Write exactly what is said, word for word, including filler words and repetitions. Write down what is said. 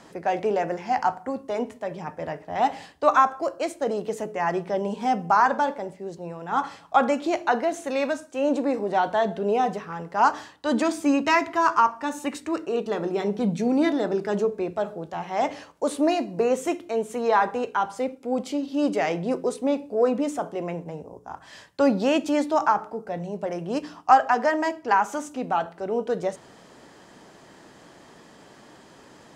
Difficulty level है up to tenth तक यहाँ पे रख रहा है। तो आपको इस तरीके से तैयारी करनी है, बार बार कंफ्यूज नहीं होना। और देखिए अगर सिलेबस चेंज भी हो जाता है दुनिया जहान का, तो जो सीटेट का आपका सिक्स टू एट लेवल यानी कि जूनियर लेवल का जो पेपर होता है उसमें बेसिक एनसीईआरटी आपसे पूछी ही जाएगी, उसमें कोई भी सप्लीमेंट नहीं होगा। तो ये चीज़ तो आपको करनी पड़ेगी। और अगर मैं क्लासेस की बात करूँ तो जैसे